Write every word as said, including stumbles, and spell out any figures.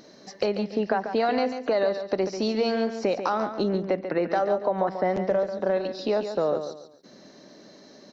edificaciones que los presiden se han interpretado como centros religiosos.